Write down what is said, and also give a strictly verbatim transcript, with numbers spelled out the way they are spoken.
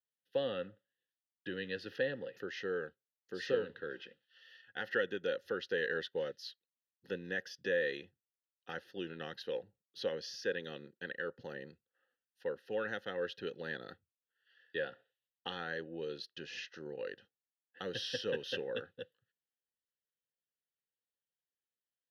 fun doing as a family. For sure. For so sure. encouraging. After I did that first day of air squats, the next day I flew to Knoxville. So I was sitting on an airplane for four and a half hours to Atlanta. Yeah. I was destroyed. I was so sore.